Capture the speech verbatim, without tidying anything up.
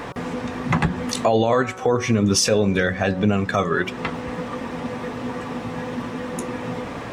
A large portion of the cylinder has been uncovered.